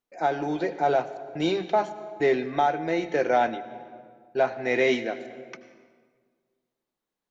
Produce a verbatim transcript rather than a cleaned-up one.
alude a las ninfas del mar Mediterráneo, las Nereidas.